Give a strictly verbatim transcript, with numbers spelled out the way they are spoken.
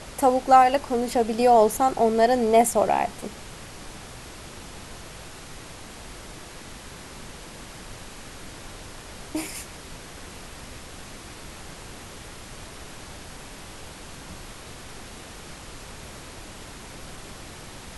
Tavuklarla konuşabiliyor olsan onlara ne sorardın?